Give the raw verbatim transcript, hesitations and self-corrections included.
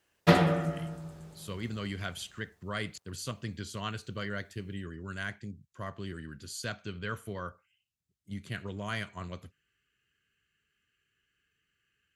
So even though you have strict rights, there was something dishonest about your activity, or you weren't acting properly, or you were deceptive. Therefore, you can't rely on what the